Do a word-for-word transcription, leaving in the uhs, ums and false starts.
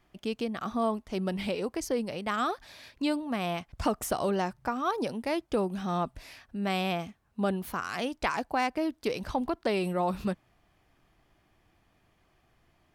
kia kia nọ hơn, thì mình hiểu cái suy nghĩ đó. Nhưng mà thực sự là có những cái trường hợp mà mình phải trải qua cái chuyện không có tiền rồi mình